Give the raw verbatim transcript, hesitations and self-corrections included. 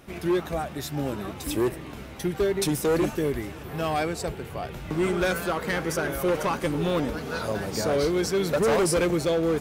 Three o'clock this morning. Three? Two thirty? Two thirty? Two thirty. No, I was up at five. We left our campus at four o'clock in the morning. Oh my gosh. So it was it was brutal, but it was all worth it.